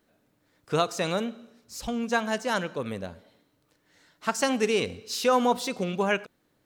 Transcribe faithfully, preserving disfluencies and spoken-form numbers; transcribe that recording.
그 학생은 성장하지 않을 겁니다. 학생들이 시험 없이 공부할